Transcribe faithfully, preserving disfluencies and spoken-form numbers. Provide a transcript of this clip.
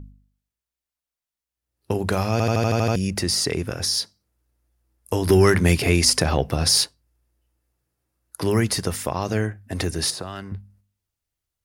O God, need to save us. O Lord, make haste to help us. Glory to the Father, and to the Son,